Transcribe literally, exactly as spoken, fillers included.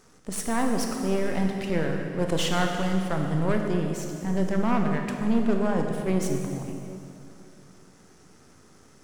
The sky was clear and pure, with a sharp wind from the northeast and the thermometer twenty below the freezing point.